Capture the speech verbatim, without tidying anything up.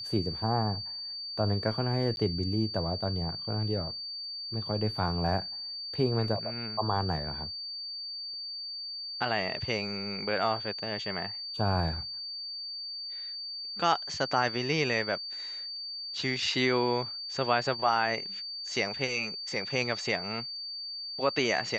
สี่สิบห้าตอนนั้นก็ค่อนข้างที่จะติดบิลลี่แต่ว่าตอนเนี้ยค่อนข้างที่แบบไม่ค่อยได้ฟังแล้วเพลงมันจะแบบอืมประมาณไหนเหรอครับอะไรอะเพลง Bird of a Feather ใช่ไหม ใช่ครับก็สไตล์บิลลี่เลยแบบชิลๆสบายๆเสียงเพลงเสียงเพลงกับเสียงปกติอะเสียง